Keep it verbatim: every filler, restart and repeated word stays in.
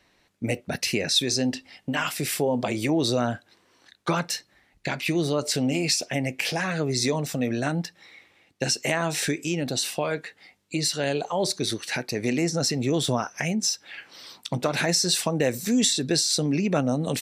mit Matthias. Wir sind nach wie vor bei Josua. Gott gab Josua zunächst eine klare Vision von dem Land, das er für ihn und das Volk Israel ausgesucht hatte. Wir lesen das in Josua eins und dort heißt es, von der Wüste bis zum Libanon und